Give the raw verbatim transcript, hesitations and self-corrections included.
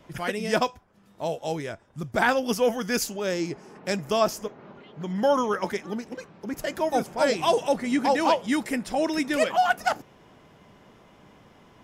You fighting it? Yep. Oh, oh yeah. The battle is over this way, and thus the the murderer. Okay, let me let me let me take over oh, this plane. Oh, oh, okay, you can oh, do oh. it. You can totally do Get it. On to the